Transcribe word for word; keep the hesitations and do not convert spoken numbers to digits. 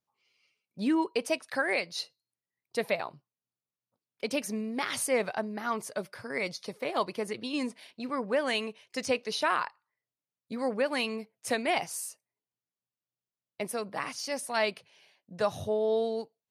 You, it takes courage to fail. It takes massive amounts of courage to fail because it means you were willing to take the shot. You were willing to miss. And so that's just like the whole